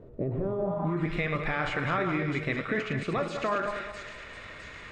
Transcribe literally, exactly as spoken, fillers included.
and how you became a pastor and how you even became a Christian. So let's start